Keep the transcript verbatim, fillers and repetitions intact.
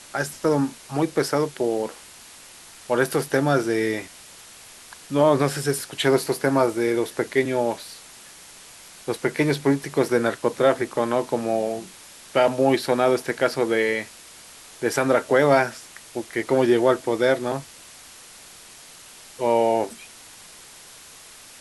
ha estado muy pesado por, por estos temas de, no, no sé si has escuchado estos temas de los pequeños, los pequeños políticos de narcotráfico, ¿no? Como está muy sonado este caso de, de Sandra Cuevas, porque cómo llegó al poder, ¿no? O